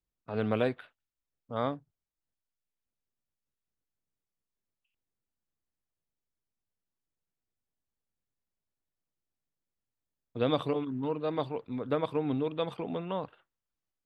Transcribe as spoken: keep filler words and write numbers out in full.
عن الملائكة. اه. وده مخلوق من النور، ده مخلوق ده مخلوق من النور، ده مخلوق من النار.